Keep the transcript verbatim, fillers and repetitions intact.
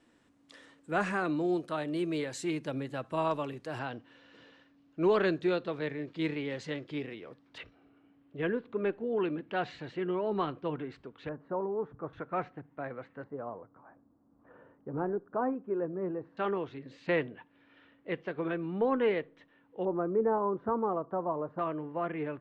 Vähän muuntain nimiä siitä, mitä Paavali tähän nuoren työtoverin kirjeeseen kirjoitti. Ja nyt kun me kuulimme tässä sinun oman todistuksen, että se on ollut uskossa kastepäivästäsi alkaen. Ja mä nyt kaikille meille sanoisin sen, että kun me monet olemme, minä olen samalla tavalla saanut varjeltua